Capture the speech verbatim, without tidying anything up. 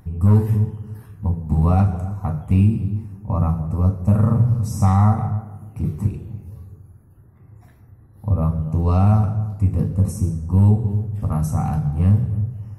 Minggu membuat hati orang tua tersakiti. Orang tua tidak tersinggung perasaannya